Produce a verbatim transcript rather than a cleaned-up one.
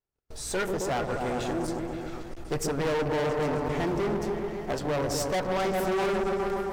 Surface applications, it's available independent as well as step-like form.